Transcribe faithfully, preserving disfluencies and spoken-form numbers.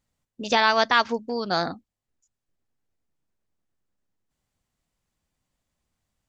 尼加拉瓜大瀑布呢？